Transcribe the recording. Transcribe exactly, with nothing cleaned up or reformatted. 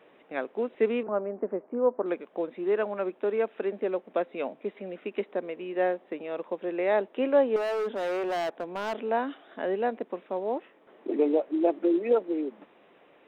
En Alcud se vive un ambiente festivo por lo que consideran una victoria frente a la ocupación. ¿Qué significa esta medida, señor Jofre Leal? ¿Qué lo ha llevado a Israel a tomarla? Adelante, por favor. Mira, la, las medidas de,